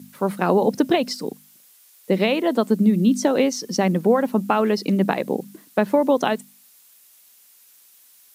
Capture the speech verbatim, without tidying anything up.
voor vrouwen op de preekstoel. De reden dat het nu niet zo is, zijn de woorden van Paulus in de Bijbel. Bijvoorbeeld uit